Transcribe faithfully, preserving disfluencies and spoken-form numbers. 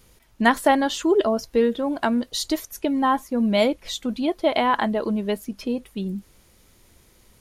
Nach seiner Schulausbildung am Stiftsgymnasium Melk studierte er an der Universität Wien.